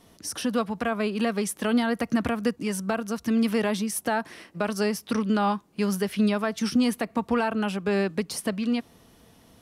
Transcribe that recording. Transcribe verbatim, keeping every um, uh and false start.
skrzydła po prawej i lewej stronie, ale tak naprawdę jest bardzo w tym niewyrazista. Bardzo jest trudno ją zdefiniować. Już nie jest tak popularna, żeby być stabilnie.